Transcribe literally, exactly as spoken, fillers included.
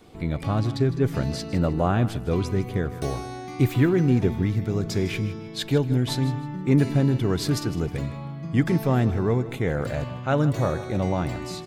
making a positive difference in the lives of those they care for. If you're in need of rehabilitation, skilled nursing, independent or assisted living, you can find Heroic Care at Highland Park in Alliance.